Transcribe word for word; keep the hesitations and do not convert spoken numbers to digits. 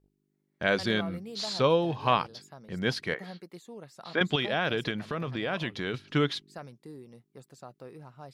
as in so hot in this case. Simply add it in front of the adjective to express